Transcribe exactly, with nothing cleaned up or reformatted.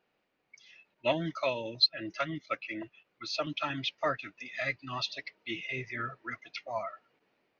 Long calls and tongue-flicking was sometimes part of the agnostic behavior repertoire.